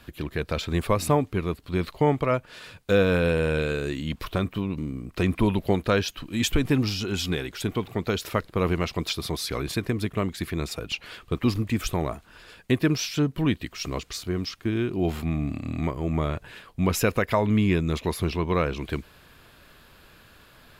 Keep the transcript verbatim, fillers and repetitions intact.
aquilo que é a taxa de inflação, perda de poder de compra uh, e, portanto, tem todo o contexto, isto em termos genéricos, tem todo o contexto, de facto, para haver mais contestação social. Isso em termos económicos e financeiros. Portanto, os motivos estão lá. Em termos políticos, nós percebemos que houve uma, uma, uma certa acalmia nas relações laborais, um tempo